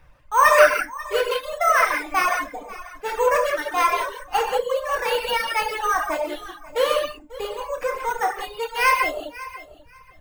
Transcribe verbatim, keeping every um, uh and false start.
Hola, bienvenido a la Antártida. Seguro que mandaron el pingüino rey te ha traído hasta aquí. Ven, tengo muchas cosas que enseñarte.